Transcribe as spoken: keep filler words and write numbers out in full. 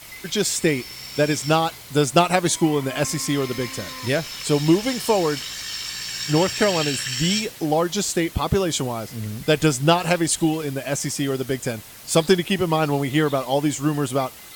Just state that is not does not have a school in the S E C or the Big Ten. Yeah. So moving forward, North Carolina is the largest state population-wise mm-hmm. that does not have a school in the S E C or the Big Ten. Something to keep in mind when we hear about all these rumors about